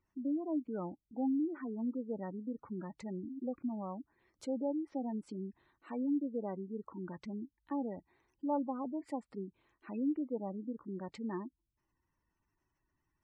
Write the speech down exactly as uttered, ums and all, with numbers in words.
बे रायजोआव गंनै हायुं गेजेरारि बिरखं गाथोन लखनऊआव चौधरी चरण सिंह हायुं गेजेरारि बिरखं गाथोन आरो लाल बाहादुर शास्त्री हायुं गेजेरारि बिरखं गाथोनआ